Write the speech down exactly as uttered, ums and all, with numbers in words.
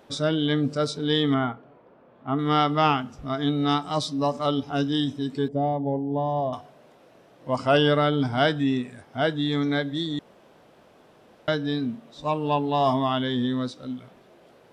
وسلم تسليما. أما بعد، فإن أصدق الحديث كتاب الله، وخير الهدي هدي نبي صلى الله عليه وسلم،